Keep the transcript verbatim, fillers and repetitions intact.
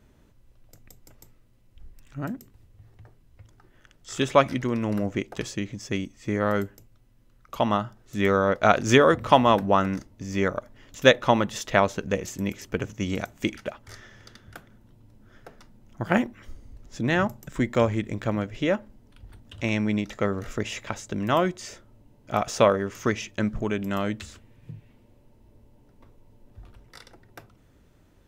Alright. It's just like you do a normal vector, so you can see zero, comma, zero, uh, zero, comma, one, zero. So that comma just tells that that's the next bit of the uh, vector. Alright, so now if we go ahead and come over here, and we need to go refresh custom nodes, uh, sorry, refresh imported nodes.